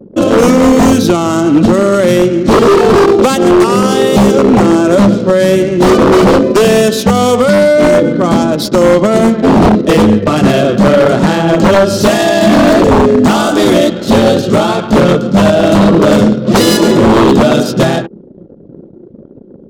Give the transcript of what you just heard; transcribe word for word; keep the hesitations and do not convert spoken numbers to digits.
Who's on parade? But I am not afraid. This rover crossed over. If I never have a cent, I'll be rich as Rockefeller. Just that.